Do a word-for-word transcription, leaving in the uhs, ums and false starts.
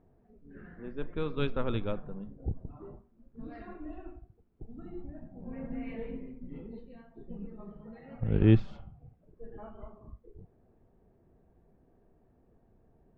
Às vezes é porque os dois estavam ligados também. É isso.